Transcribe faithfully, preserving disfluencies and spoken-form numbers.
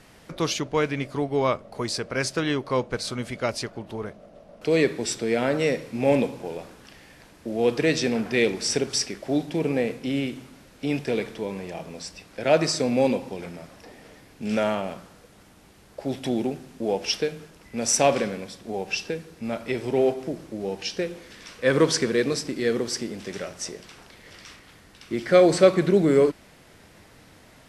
tošću pojedinih krugova koji se predstavljaju kao personifikacija kulture. To je postojanje monopola u određenom delu srpske kulturne i intelektualne javnosti. Radi se o monopolima na kulturu uopšte, na savremenost uopšte, na Evropu uopšte, evropske vrednosti i evropske integracije. I kao u svakoj drugoj